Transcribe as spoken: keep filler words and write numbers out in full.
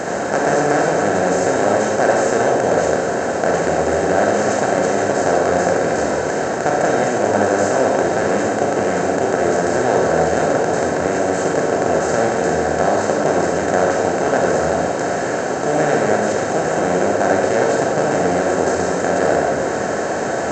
Apenas mais ou menos uma semana que parece ser um ano, mas que na verdade é justamente necessário para essa vida. Capitalismo, globalização, autoritarismo, populismo, pobreza, desigualdade, antropocentrismo, superpopulação interdimental são todos indicados com toda a razão como elementos que confluíram para que esta pandemia fosse desencadeada.